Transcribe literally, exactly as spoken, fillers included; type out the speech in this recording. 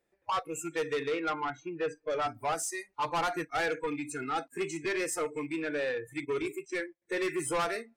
patru sute de lei la mașini de spălat vase, aparate aer condiționat, frigidere sau combinele frigorifice, televizoare,